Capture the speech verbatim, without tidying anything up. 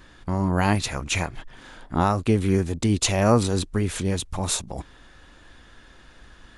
All right, old chap. I'll give you the details as briefly as possible.